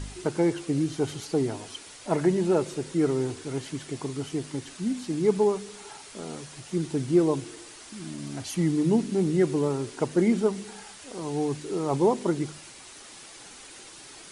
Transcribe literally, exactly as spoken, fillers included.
такая экспедиция состоялась. Организация первой российской кругосветной экспедиции не была каким-то делом сиюминутным, не было капризом, вот, а была продиктована